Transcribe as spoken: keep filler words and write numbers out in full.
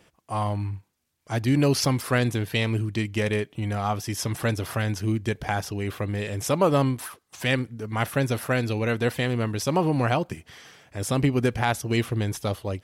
Um, I do know some friends and family who did get it. You know, obviously some friends of friends who did pass away from it. And some of them, fam- my friends of friends or whatever, their family members, some of them were healthy. And some people did pass away from it and stuff like